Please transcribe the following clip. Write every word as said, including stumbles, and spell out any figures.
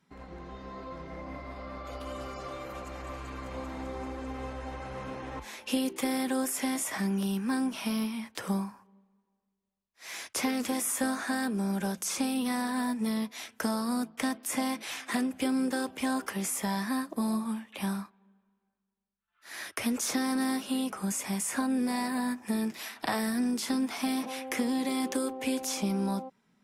이대로 세상이 망해도 잘 됐어 아무렇지 않을 것 같아. 한 뼘 더 벽을 쌓아올려 괜찮아 이곳에서 나는 안전해. 그래도 빛이 못